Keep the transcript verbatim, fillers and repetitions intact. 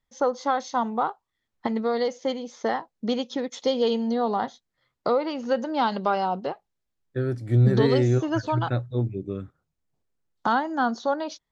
Salı, Çarşamba hani böyle seri ise bir iki üç diye yayınlıyorlar. Öyle izledim yani bayağı bir. Evet, günleri Dolayısıyla yayıyorlar. Çok sonra tatlı oluyordu. aynen sonra işte